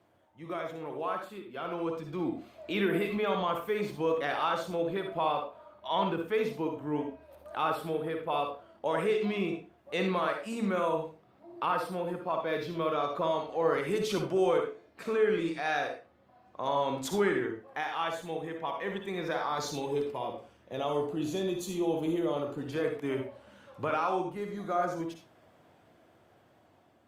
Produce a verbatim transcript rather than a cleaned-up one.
You guys want to watch it? Y'all know what to do. Either hit me on my Facebook at I Smoke Hip Hop on the Facebook group, I Smoke Hip Hop, or hit me in my email, I Smoke Hip Hop at gmail dot com, or hit your boy clearly at um, Twitter at I Smoke Hip Hop. Everything is at I Smoke Hip Hop, and I will present it to you over here on the projector. But I will give you guys what. You